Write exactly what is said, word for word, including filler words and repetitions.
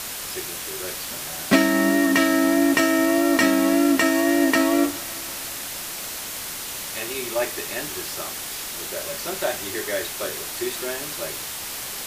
signature licks on that. And you like to end the songs with that. Like sometimes you hear guys play it with two strings, like